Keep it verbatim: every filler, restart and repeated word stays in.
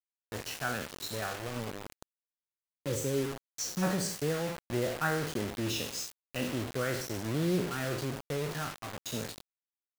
the challenge they are learning. As they start to scale their IoT ambitions and embrace the new IoT data opportunities,